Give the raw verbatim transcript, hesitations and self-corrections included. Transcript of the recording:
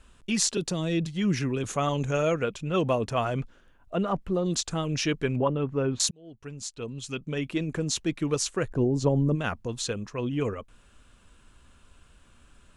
Eastertide usually found her at Nobile time, an upland township in one of those small princedoms that make inconspicuous freckles on the map of Central Europe.